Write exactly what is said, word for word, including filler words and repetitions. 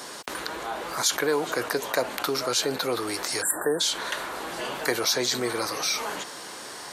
Es creu que aquest cactus va ser introduït i estès per ocells migradors.